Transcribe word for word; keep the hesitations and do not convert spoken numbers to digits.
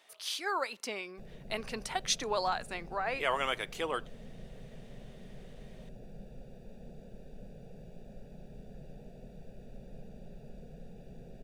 curating and contextualizing, right? Yeah, we're gonna make a killer.